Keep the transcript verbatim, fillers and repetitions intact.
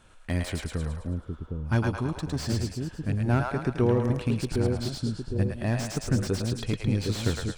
answered the girl. I will go to the city and knock at the door of the king's palace and ask the princess to take me as a servant.